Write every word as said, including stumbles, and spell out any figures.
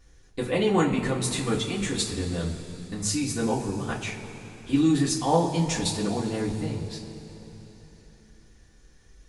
If anyone becomes too much interested in them and sees them overmuch, he loses all interest in ordinary things.